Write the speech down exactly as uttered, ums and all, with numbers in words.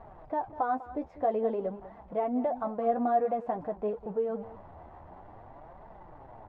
fast pitch കളികളിലും രണ്ട് അമ്പയർമാരുടെ സംഘത്തെ ഉപയോഗി